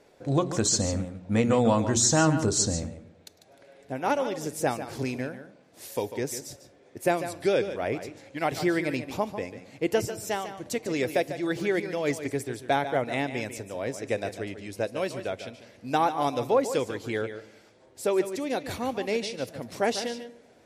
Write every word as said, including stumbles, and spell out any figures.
look the same may no longer sound the same. Now, not only does it sound cleaner, focused, it sounds good, right? You're not hearing any pumping. It doesn't sound particularly effective. You were hearing noise because there's background ambience and noise. Again, that's where you'd use that noise reduction. Not on the voiceover here. So it's doing a combination of compression,